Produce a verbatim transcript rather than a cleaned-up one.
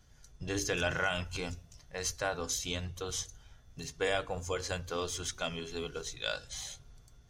Desde el arranque, esta doscientos despega con fuerza en todos sus cambios de velocidades.